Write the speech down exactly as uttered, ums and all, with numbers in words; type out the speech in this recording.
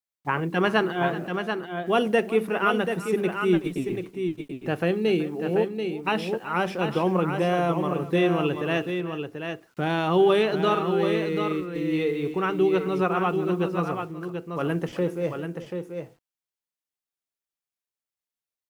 يعني انت مثلا يعني انت مثلا والدك يفرق عنك في السن كتير، انت فاهمني، وهو عاش عاش قد عمرك ده مرتين ولا ثلاثه ولا ثلاثه فهو يقدر هو يقدر يكون عنده وجهة نظر ابعد من وجهة نظر. ولا انت شايف ايه؟ ولا انت شايف ايه؟